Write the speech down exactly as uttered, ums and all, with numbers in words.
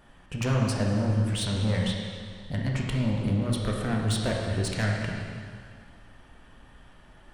Jones had known him for some years, and entertained a most profound respect for his character.